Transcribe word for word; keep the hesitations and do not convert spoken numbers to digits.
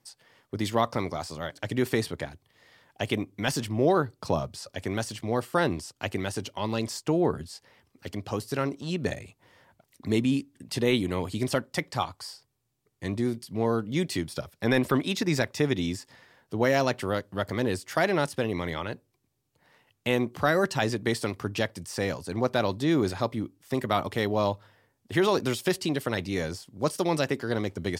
with these rock climbing glasses. All right, I can do a Facebook ad. I can message more clubs. I can message more friends. I can message online stores. I can post it on eBay. Maybe today, you know, he can start TikToks and do more YouTube stuff. And then from each of these activities, the way I like to re- recommend it is try to not spend any money on it and prioritize it based on projected sales. And what that'll do is help you think about, okay, well, here's all, there's fifteen different ideas. What's the ones I think are going to make the biggest